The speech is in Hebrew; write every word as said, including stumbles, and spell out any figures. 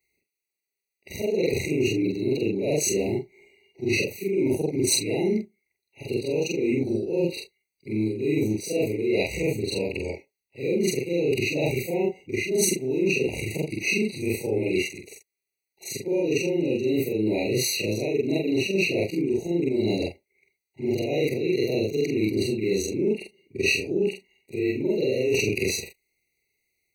אחד הערכים של מדיניות רגולציה הוא שאפילו עם החוק מצוין, התוצאות שלו יהיו גרועות אם הוא לא יבוצע ולא יאכף בצורה טובה. היום נסתכל על כשלי האכיפה בשני סיפורים של אכיפה טיפשית ופורמליסטית. הסיפור הראשון הוא על ג'ניפר מואלס, שעזרה לבנה בן השש להקים דוכן בגרנדה. המטרה העיקרית הייתה לתת לו להתנסות ביזמות, בשירות וללמוד על הערך של כסף.